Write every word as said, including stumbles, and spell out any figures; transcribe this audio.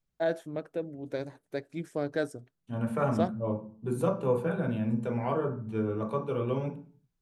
قاعد في مكتب وتحت تكييف وهكذا. انا فاهمك، صح. اه بالظبط. هو فعلا يعني انت معرض لا قدر الله